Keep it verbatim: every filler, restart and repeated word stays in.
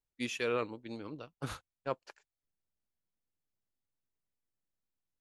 Bir işe yarar mı bilmiyorum da. Yaptık.